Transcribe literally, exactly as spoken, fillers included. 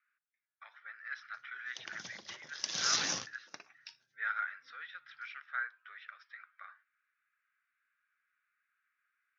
Auch wenn es natürlich ein fiktives Szenario ist, wäre ein solcher Zwischenfall durchaus denkbar.